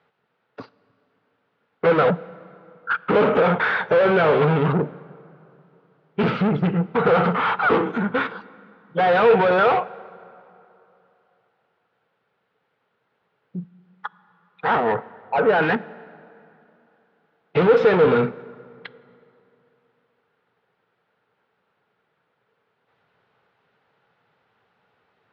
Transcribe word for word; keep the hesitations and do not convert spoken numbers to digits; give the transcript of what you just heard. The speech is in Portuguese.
Ou não? Ou não? Ganhou o bolão? Ah, aliás, né? E você, meu mano?